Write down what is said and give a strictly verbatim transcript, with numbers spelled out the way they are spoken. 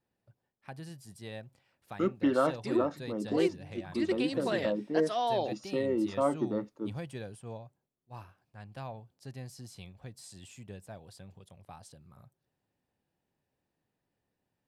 它就是直接反映的社会最真实的黑暗面。整个电影结束，你会觉得说，哇，难道这件事情会持续的在我生活中发生吗？